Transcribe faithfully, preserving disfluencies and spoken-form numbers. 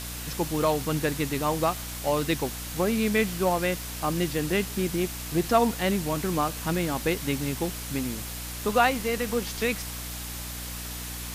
इसको पूरा ओपन करके दिखाऊंगा। और देखो वही इमेज जो हमें हमने जनरेट की थी विदाउट एनी वाटरमार्क हमें यहाँ पे देखने को मिली है। तो गाइस ये थे कुछ ट्रिक्स